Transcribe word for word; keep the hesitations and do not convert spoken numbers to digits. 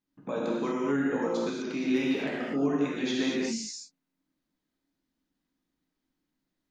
by the Woodward dots with Gaelic and Old English lyrics.